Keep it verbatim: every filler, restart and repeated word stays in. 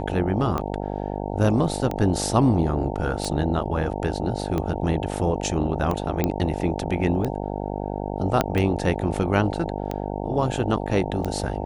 sarcastically remarked, "There must have been some young person in that way of business who had made a fortune without having anything to begin with, and that being taken for granted, why should not Kate do the same?"